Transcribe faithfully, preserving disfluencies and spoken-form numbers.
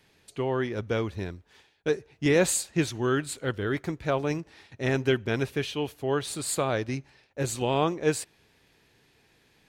story about him. Uh, yes, his words are very compelling and they're beneficial for society as long as